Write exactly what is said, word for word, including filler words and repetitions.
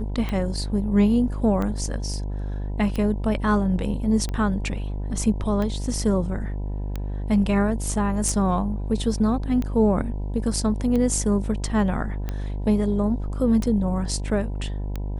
the house with ringing choruses, echoed by Allenby in his pantry as he polished the silver, and Garrett sang a song which was not encored because something in his silver tenor made a lump come into Nora's throat,